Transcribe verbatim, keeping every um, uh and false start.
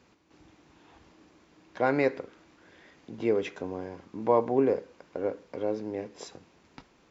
Кометов, девочка моя, бабуля размяться.